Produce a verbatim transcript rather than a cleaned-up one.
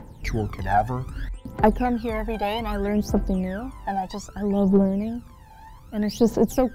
actual cadaver. I come here every day and I learn something new, and I just, I love learning. And it's just, it's so